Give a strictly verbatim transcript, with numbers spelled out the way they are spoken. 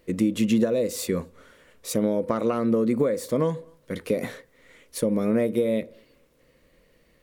di Gigi D'Alessio. Stiamo parlando di questo, no? Perché insomma non è che